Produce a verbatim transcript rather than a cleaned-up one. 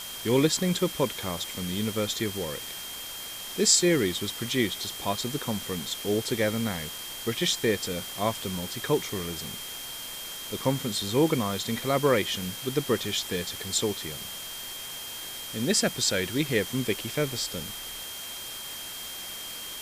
You're listening to a podcast from the University of Warwick. This series was produced as part of the conference All Together Now, British Theatre After Multiculturalism. The conference is organised in collaboration with the British Theatre Consortium. In this episode we hear from Vicky Featherstone.